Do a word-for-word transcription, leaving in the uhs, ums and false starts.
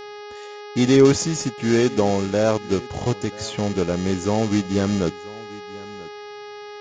Il est aussi situé dans l'aire de protection de la maison William Nott.